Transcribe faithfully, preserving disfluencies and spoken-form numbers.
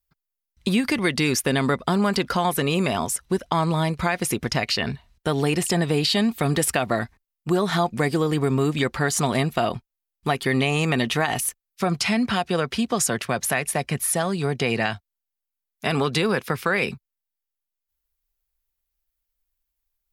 You could reduce the number of unwanted calls and emails with online privacy protection. The latest innovation from Discover will help regularly remove your personal info, like your name and address, from ten popular people search websites that could sell your data. And we'll do it for free.